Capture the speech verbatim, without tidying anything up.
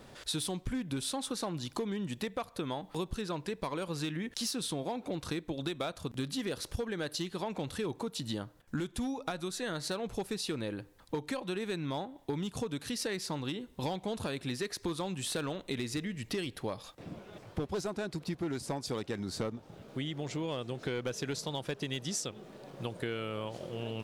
Ce sont plus de cent soixante-dix communes du département, représentées par leurs élus, qui se sont rencontrées pour débattre de diverses problématiques rencontrées au quotidien. Le tout adossé à un salon professionnel. Au cœur de l'événement, au micro de Chris Alessandri, rencontre avec les exposants du salon et les élus du territoire. Pour présenter un tout petit peu le stand sur lequel nous sommes. Oui, bonjour. Donc, euh, bah, c'est le stand en fait Enedis. Donc, euh, on